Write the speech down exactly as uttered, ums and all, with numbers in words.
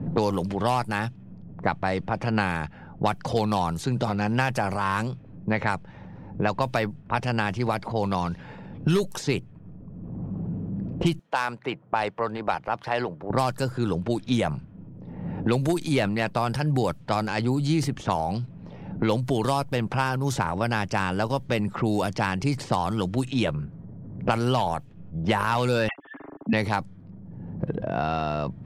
ตัวหลวงปู่รอดนะกลับไปพัฒนาวัดโคนอนซึ่งตอนนั้นน่าจะร้างนะครับแล้วก็ไปพัฒนาที่วัดโคนอนลูกศิษย์ที่ตามติดไปปรนนิบัติรับใช้หลวงปู่รอดก็คือหลวงปู่เอี่ยมหลวงปู่เอี่ยมเนี่ยตอนท่านบวชตอนอายุยี่สิบสองหลวงปู่รอดเป็นพระอนุสาวนาจารย์แล้วก็เป็นครูอาจารย์ที่สอนหลวงปู่เอี่ยมตลอดยาวเลยนะครับ